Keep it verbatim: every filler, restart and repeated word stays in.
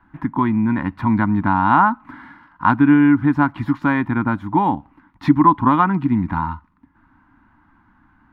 듣고 있는 애청자입니다. 아들을 회사 기숙사에 데려다주고 집으로 돌아가는 길입니다.